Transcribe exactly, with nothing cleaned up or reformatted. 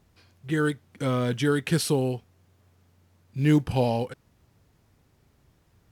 Gary uh, Jerry Kissel knew Paul.